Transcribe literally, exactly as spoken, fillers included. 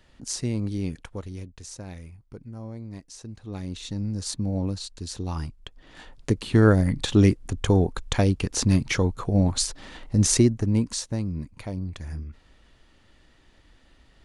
seeing yet what he had to say, but knowing that scintillation, the smallest, is light. The curate let the talk take its natural course, and said the next thing that came to him.